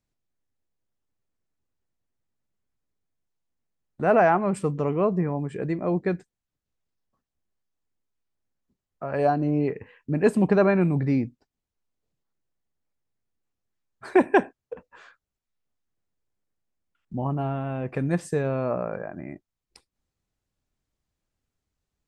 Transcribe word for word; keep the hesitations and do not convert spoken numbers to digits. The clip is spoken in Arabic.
لا لا يا عم، مش للدرجات دي، هو مش قديم قوي كده. آه، يعني من اسمه كده باين انه جديد. ما هو انا كان نفسي آه، يعني.